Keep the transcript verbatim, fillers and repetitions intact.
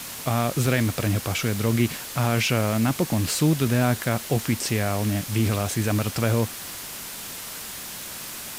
a zrejme pre neho pašuje drogy, až napokon súd Deáka oficiálne vyhlási za mŕtvého.